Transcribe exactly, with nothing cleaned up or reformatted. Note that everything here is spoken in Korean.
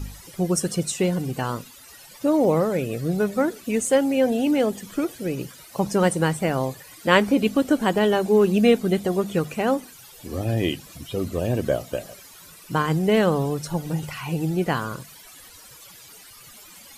보고서 제출해야 합니다. Don't worry. Remember? You sent me an email to proofread. 걱정하지 마세요. 나한테 리포터 봐달라고 이메일 보냈던 거 기억해요? Right. I'm so glad about that. 맞네요. 정말 다행입니다.